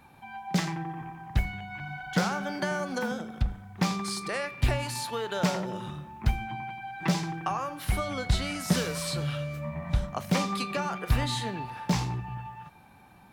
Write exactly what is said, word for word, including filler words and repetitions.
Driving down the staircase with a arm full of Jesus. I think you got a vision.